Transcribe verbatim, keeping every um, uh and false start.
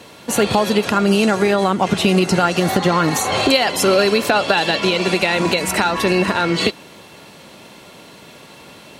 Positive coming in, a real um, opportunity today against the Giants. Yeah, absolutely. We felt that at the end of the game against Carlton. Um,